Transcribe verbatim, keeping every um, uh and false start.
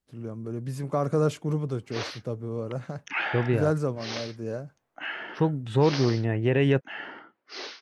hatırlıyorum böyle. Bizim arkadaş grubu da coştu tabii o ara. Tabii ya. Güzel zamanlardı ya. Çok zor bir oyun ya. Yere yat